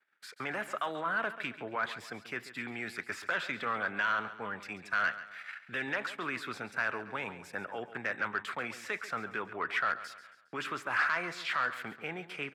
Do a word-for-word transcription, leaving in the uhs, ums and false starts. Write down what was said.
I mean, that's a lot of people watching some kids do music, especially during a non-quarantine time. Their next release was entitled Wings and opened at number twenty-six on the Billboard charts, which was the highest chart from any K